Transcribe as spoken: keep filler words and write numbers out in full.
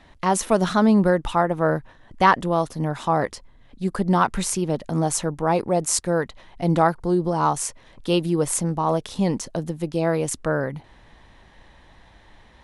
As for the hummingbird part of her, that dwelt in her heart. You could not perceive it unless her bright red skirt and dark blue blouse gave you a symbolic hint of the vagarious bird.